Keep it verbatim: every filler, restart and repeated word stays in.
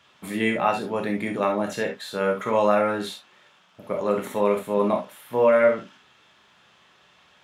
view as it would in Google Analytics. So crawl errors, I've got a load of four oh four, not four error